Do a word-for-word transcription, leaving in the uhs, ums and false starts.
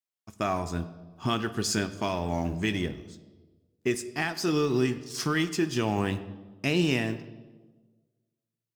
thousand one hundred percent follow along videos. It's absolutely free to join, and